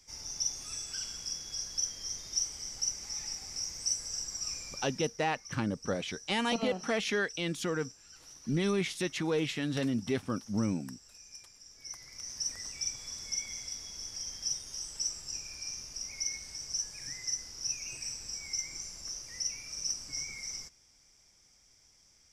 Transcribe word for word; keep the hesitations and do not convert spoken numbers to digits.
I get that kind of pressure. And I get pressure in sort of newish situations and in different rooms.